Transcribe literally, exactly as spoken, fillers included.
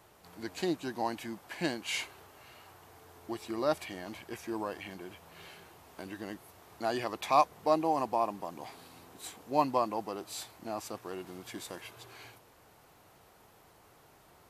the kink you're going to pinch with your left hand if you're right-handed, and you're going to, now you have a top bundle and a bottom bundle. It's one bundle, but it's now separated into two sections.